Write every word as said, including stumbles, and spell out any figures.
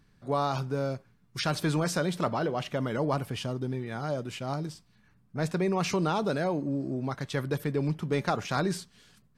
guarda. O Charles fez um excelente trabalho, eu acho que é a melhor guarda fechada do M M A, é a do Charles. Mas também não achou nada, né? O, o Makhachev defendeu muito bem. Cara, o Charles